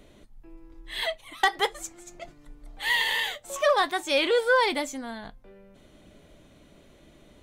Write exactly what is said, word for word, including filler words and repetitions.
私しかも私 L 座りだしな。